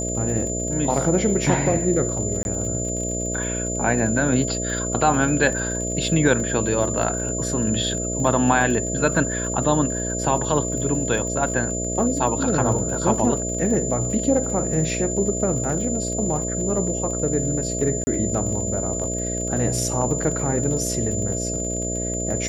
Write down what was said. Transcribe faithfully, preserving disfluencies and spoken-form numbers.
Hani Mis. arkadaşım bu çaprazlığıyla kalıyor yani. Aynen değil mi? Hiç adam hem de işini görmüş oluyor orada, ısınmış, barınmayı halletmiş. Zaten adamın sabıkalık bir durumu da yok. Zaten Aynen sabıka kapalı. Zaten evet bak bir kere ka- şey yapıldıktan bence mesela mahkumlara bu hak da verilmesi gerekiyor idamla beraber. Hani sabıka kaydının silinmesi. Ya